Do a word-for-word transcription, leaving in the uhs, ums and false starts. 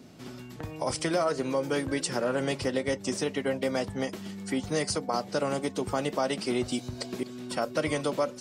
Australia और Zimbabwe के बीच Harare में खेले गए तीसरे टी ट्वेंटी मैच में फिजी ने एक सौ बहत्तर रनों की तूफानी पारी खेली थी। छिहत्तर गेंदों पर